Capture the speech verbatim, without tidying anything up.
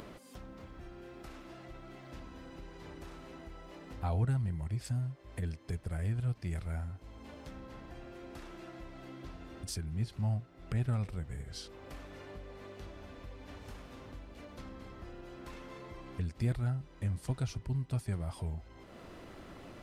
Ahora memoriza el tetraedro tierra. Es el mismo, pero al revés. El tierra enfoca su punto hacia abajo.